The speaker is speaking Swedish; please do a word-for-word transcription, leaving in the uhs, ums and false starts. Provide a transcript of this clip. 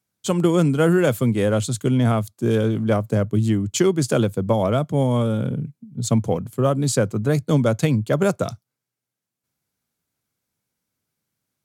som då undrar hur det fungerar så skulle ni haft, eh, haft det här på YouTube istället för bara på, eh, som podd. För då hade ni sett att direkt någon börjar tänka på detta.